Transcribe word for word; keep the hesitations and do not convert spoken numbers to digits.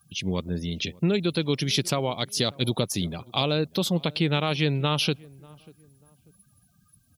Widzimy ładne zdjęcie. No i do tego oczywiście cała akcja edukacyjna. Ale to są takie na razie nasze